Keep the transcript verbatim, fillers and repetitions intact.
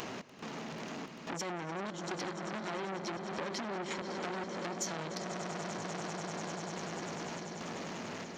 Sein Name steht in einer Reihe mit dem goldenen Footballer der Zeit.